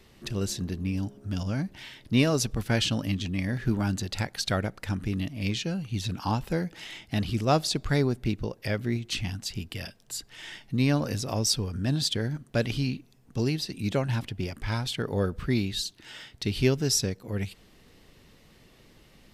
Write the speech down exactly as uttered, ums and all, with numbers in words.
to listen to Neil Miller. Neil is a professional engineer who runs a tech startup company in Asia. He's an author, and he loves to pray with people every chance he gets. Neil is also a minister, but he believes that you don't have to be a pastor or a priest to heal the sick or to